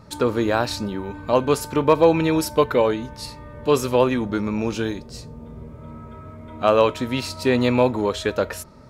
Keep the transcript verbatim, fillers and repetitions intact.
to wyjaśnił, albo spróbował mnie uspokoić, pozwoliłbym mu żyć. Ale oczywiście nie mogło się tak stać.